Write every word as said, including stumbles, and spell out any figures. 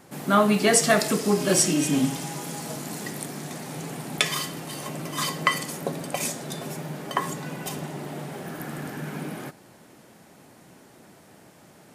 Now we just have to put the seasoning.